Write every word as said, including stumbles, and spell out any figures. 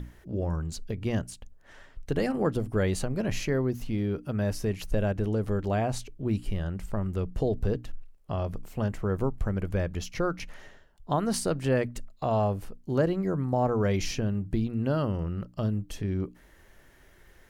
warns against. Today on Words of Grace, I'm going to share with you a message that I delivered last weekend from the pulpit of Flint River Primitive Baptist Church on the subject of letting your moderation be known unto.